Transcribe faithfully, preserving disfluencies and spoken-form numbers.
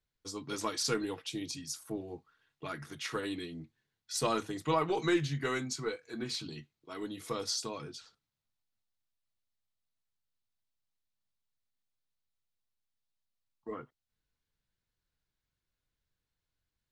there's, there's like so many opportunities for like the training side of things. But like, what made you go into it initially, like when you first started? Right.